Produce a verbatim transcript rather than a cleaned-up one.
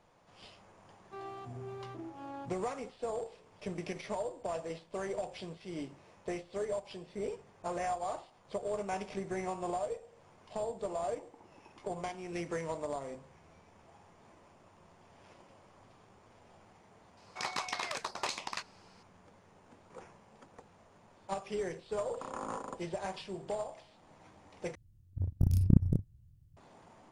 The run itself can be controlled by these three options here. These three options here allow us to automatically bring on the load, hold the load, or manually bring on the load. Up here itself is the actual box